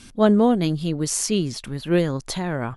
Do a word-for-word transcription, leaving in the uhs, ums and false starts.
One morning he was seized with real terror.